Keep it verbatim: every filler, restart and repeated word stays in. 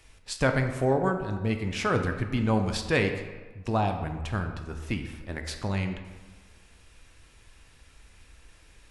Stepping forward and making sure there could be no mistake, Gladwin turned to the thief and exclaimed,